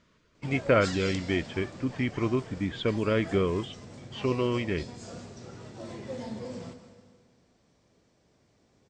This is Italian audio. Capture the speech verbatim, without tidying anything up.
In Italia, invece, tutti i prodotti di Samurai Girls sono inediti.